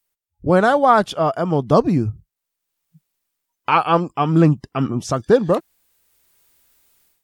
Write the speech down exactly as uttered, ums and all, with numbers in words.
when I watch uh, M L W, I, I'm I'm linked. I'm, I'm sucked in, bro.